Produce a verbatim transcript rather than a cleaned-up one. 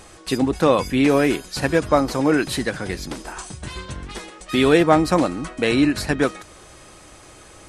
지금부터 브이오에이 새벽 방송을 시작하겠습니다. 브이오에이 방송은 매일 새벽